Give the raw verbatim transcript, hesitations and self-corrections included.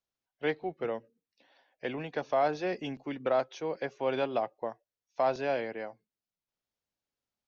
Recupero: è l'unica fase in cui il braccio è fuori dall'acqua, fase aerea.